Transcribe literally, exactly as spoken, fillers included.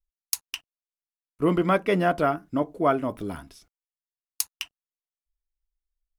Rombe mag Kenyatta nokwal Northlands.